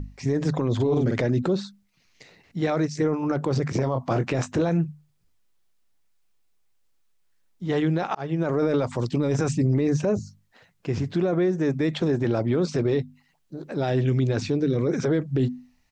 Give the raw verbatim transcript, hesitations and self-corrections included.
accidentes con los juegos mecánicos y ahora hicieron una cosa que se llama Parque Aztlán. Y hay una, hay una rueda de la fortuna de esas inmensas que si tú la ves, de, de hecho desde el avión se ve la iluminación de la rueda, se ve